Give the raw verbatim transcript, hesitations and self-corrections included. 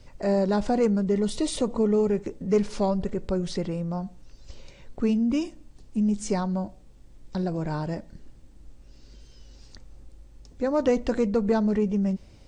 eh, la faremo dello stesso colore del font che poi useremo. Quindi iniziamo a lavorare. Abbiamo detto che dobbiamo ridimensionare.